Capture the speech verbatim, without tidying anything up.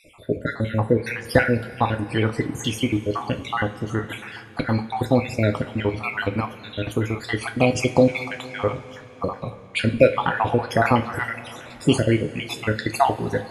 我可能会加入的话，你觉得可以继续的讲的话，就是可能不同现在可能有可能就是可以承担一些工作的呃成本吧，然后加上至少有一些可以照顾的。